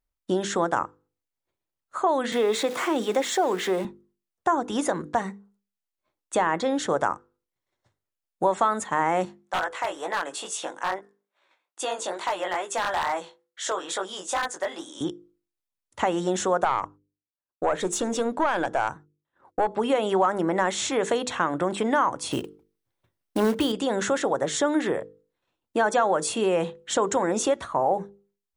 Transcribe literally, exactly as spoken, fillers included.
鹰说道：后日是太爷的寿日，到底怎么办？贾珍说道：我方才到了太爷那里去请安，兼请太爷来家来受一受一家子的礼。太爷因说道：我是清静惯了的，我不愿意往你们那是非场中去闹去。你们必定说是我的生日，要叫我去受众人些头，